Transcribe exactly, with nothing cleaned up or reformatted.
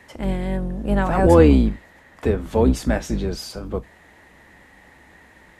Um, you know, is that why the voice messages have